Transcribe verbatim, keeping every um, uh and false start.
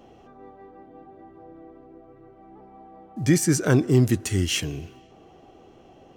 This is an invitation.